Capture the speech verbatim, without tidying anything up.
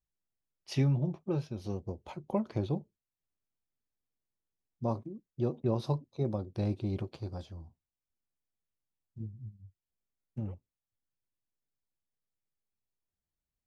지금 홈플러스에서도 팔걸 계속? 막 여, 여섯 개, 막 네 개 이렇게 해가지고. 음, 음. 음.